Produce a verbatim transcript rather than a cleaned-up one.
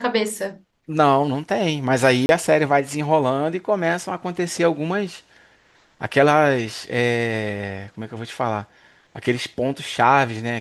cabeça. Não, não tem. Mas aí a série vai desenrolando e começam a acontecer algumas, aquelas, é, como é que eu vou te falar? Aqueles pontos chaves, né?